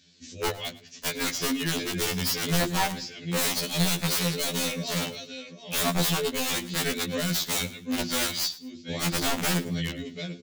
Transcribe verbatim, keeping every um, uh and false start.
Four months, and next year it'll be seventy-five, seventy-eight. So I'm not concerned about that at all. I'm concerned about like kid in Nebraska who's who thinks it's not medical, they can do it better.